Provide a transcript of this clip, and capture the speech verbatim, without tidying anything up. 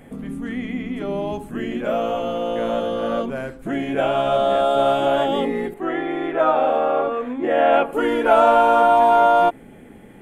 Be free, oh freedom. Gotta have that freedom. Yes, I need freedom. Yeah, freedom.